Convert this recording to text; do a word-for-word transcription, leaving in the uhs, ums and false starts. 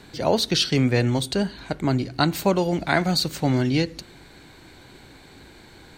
ausgeschrieben werden musste, hat man die Anforderungen einfach so formuliert,